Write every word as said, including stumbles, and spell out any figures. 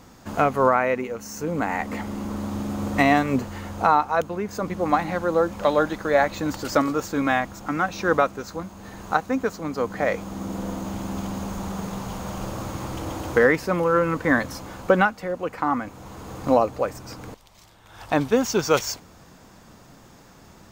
a variety of sumac. And uh, I believe some people might have aller allergic reactions to some of the sumacs. I'm not sure about this one. I think this one's okay. Very similar in appearance, but not terribly common in a lot of places. And this is a